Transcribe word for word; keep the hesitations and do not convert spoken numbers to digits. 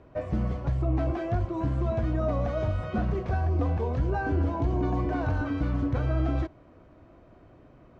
Asomarme a tus sueños, platicando con la luna. Cada noche